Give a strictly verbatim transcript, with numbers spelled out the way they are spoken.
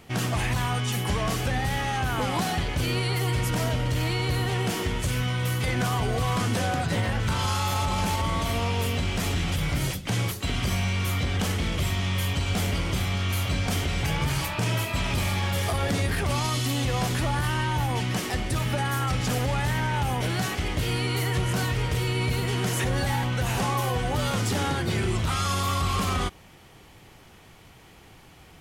How'd you grow there? What is, what is? And no wonder at all. Oh, you clung to your cloud and dove out your well. Like it is, like it is. And let the whole world turn you on.